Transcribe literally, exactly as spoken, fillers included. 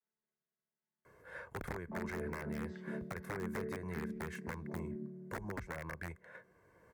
o Tvoje požehnanie, pre Tvoje vedenie v dnešnom dni. Pomôž nám, aby